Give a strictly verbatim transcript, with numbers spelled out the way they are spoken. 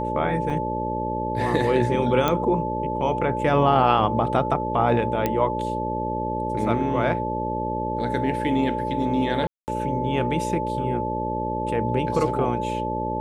faz, né? Um arrozinho branco e compra aquela batata palha da Yoki. Você hum, sabe qual é? Ela que é bem fininha, pequenininha, né? Fininha, bem sequinha, que é bem Essa crocante. É